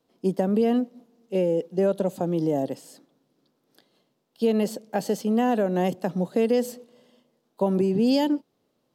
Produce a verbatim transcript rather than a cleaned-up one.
y también eh, de otros familiares. Quienes asesinaron a estas mujeres convivían